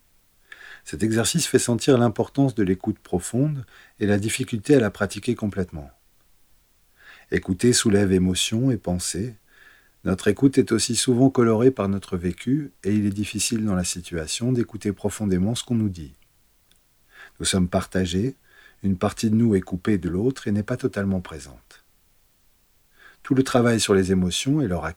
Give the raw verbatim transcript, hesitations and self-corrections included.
Cet exercice fait sentir l'importance de l'écoute profonde et la difficulté à la pratiquer complètement. Écouter soulève émotions et pensées. Notre écoute est aussi souvent colorée par notre vécu et il est difficile dans la situation d'écouter profondément ce qu'on nous dit. Nous sommes partagés, une partie de nous est coupée de l'autre et n'est pas totalement présente. Tout le travail sur les émotions et leur